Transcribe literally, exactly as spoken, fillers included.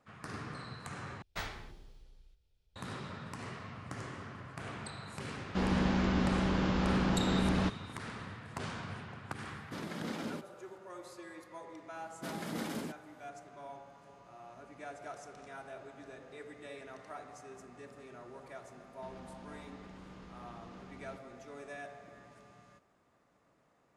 Series brought to you by Southview Basketball. I uh, hope you guys got something out of that. We do that every day in our practices and definitely in our workouts in the fall and spring. Um, hope you guys will enjoy that.